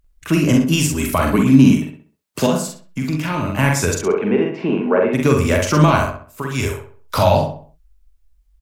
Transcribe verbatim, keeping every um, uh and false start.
Clean and easily find what you need. Plus, you can count on access to a committed team ready to go the extra mile for you. Call,